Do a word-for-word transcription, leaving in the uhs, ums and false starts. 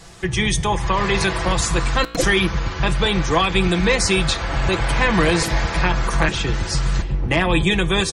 Reduced authorities across the country have been driving the message that cameras cut crashes. Now a university